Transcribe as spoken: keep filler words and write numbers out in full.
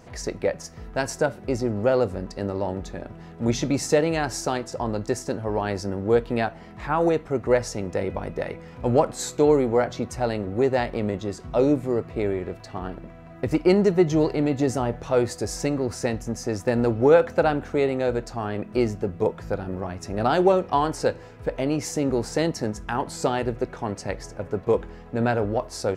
it gets, that stuff is irrelevant in the long term. We should be setting our sights on the distant horizon and working out how we're progressing day by day and what story we're actually telling with our images over a period of time. If the individual images I post are single sentences, then the work that I'm creating over time is the book that I'm writing. And I won't answer for any single sentence outside of the context of the book, no matter what social